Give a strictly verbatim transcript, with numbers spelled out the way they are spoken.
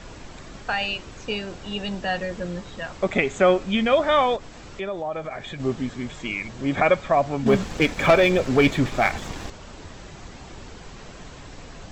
fight to even better than the show. Okay, so you know how in a lot of action movies we've seen, we've had a problem with it cutting way too fast.